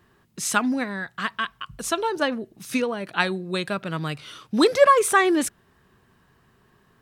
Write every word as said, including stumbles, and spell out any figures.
somewhere, I, I sometimes I feel like I wake up and I'm like, when did I sign this?